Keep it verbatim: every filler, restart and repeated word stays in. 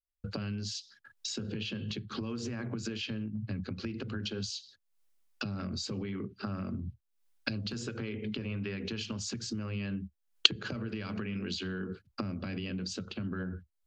funds sufficient to close the acquisition and complete the purchase. Um, so we um, anticipate getting the additional six million dollars to cover the operating reserve um, by the end of September